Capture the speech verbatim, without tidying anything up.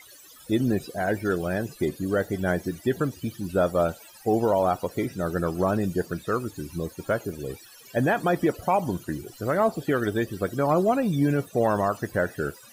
in this Azure landscape, you recognize that different pieces of a overall application are going to run in different services most effectively. And that might be a problem for you. Because I also see organizations like, no, I want a uniform architecture